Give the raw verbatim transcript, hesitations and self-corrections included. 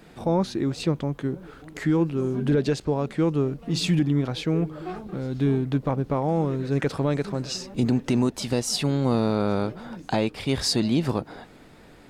France et aussi en tant que kurde, de la diaspora kurde, issue de l'immigration euh, de, de par mes parents euh, des années quatre-vingts et quatre-vingt-dix. Et donc tes motivations euh, à écrire ce livre,